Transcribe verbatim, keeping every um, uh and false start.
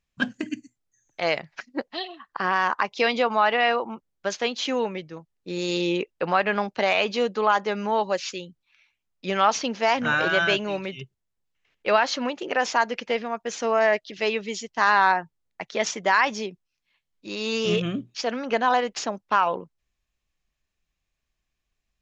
É. A- aqui onde eu moro é um- bastante úmido. E eu moro num prédio, do lado é morro, assim. E o nosso inverno, ele é Ah, bem úmido. entendi. Eu acho muito engraçado que teve uma pessoa que veio visitar aqui a cidade e, Uhum. se eu não me engano, ela era de São Paulo.